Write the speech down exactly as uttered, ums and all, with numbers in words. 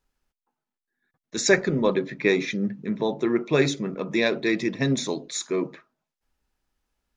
The second modification involved the replacement of the outdated Hensoldt scope.